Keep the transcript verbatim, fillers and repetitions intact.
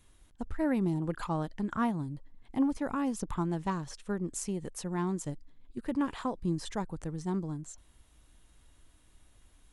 A prairie man would call it an island, and with your eyes upon the vast, verdant sea that surrounds it, you could not help being struck with the resemblance.